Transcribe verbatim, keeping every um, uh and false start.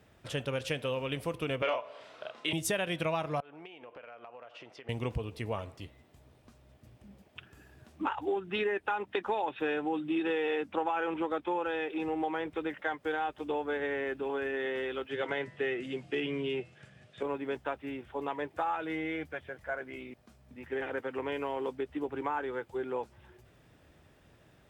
al cento per cento dopo l'infortunio, però iniziare a ritrovarlo almeno per lavorarci insieme in gruppo tutti quanti. Ma vuol dire tante cose, vuol dire trovare un giocatore in un momento del campionato dove, dove logicamente gli impegni sono diventati fondamentali per cercare di, di creare perlomeno l'obiettivo primario, che è quello